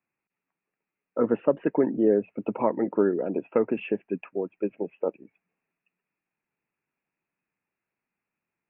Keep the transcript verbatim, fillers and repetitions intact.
Over subsequent years, the department grew and its focus shifted towards business studies.